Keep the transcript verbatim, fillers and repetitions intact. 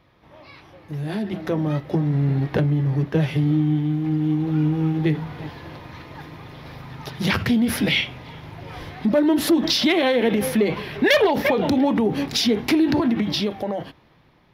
ذلك ما كنت منه تحيد يقيني فلح بل ممسو تشي غير فلح نبو فدومودو تشي كلي دون دي بيجي كونو